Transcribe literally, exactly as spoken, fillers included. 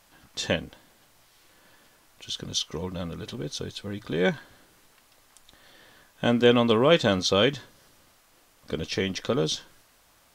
ten. Just going to scroll down a little bit so it's very clear. And then on the right hand side, I'm going to change colors.